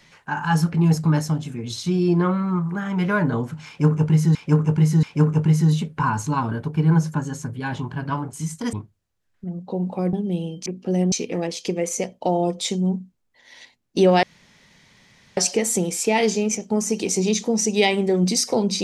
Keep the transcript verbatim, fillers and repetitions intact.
a- as opiniões começam a divergir, não, ai, melhor não. Eu, eu preciso, eu, eu preciso, eu, eu preciso de paz, Laura. Eu tô querendo fazer essa viagem para dar uma desestressada. Não concordo mente. Pleno, eu acho que vai ser ótimo. E eu acho que assim, se a agência conseguir, se a gente conseguir ainda um descontinho